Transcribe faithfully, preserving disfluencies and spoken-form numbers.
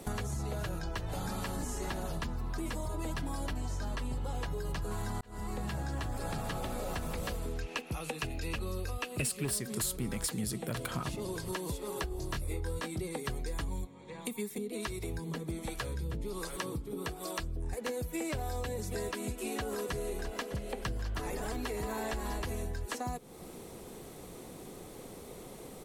Dance, yeah, dance, yeah. We gon' make money, so we go go. Exclusive to speedex music dot com. If you feel it, my baby, I dey feel always, baby, kilo day. I don't get high,